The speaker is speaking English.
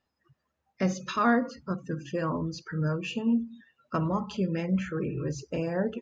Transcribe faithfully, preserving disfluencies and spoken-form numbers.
As part of the film's promotion, a mockumentary was aired